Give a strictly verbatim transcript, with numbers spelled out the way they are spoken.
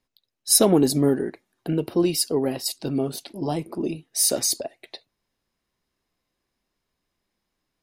Someone is murdered, and the police arrest the most likely suspect.